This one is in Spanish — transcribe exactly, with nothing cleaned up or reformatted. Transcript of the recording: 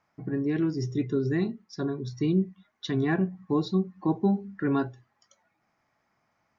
Comprendía los distritos de: San Agustín, Chañar, Pozo, Copo, Remate.